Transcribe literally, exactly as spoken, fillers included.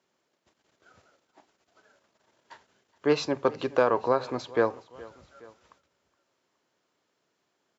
песня под гитару классно спел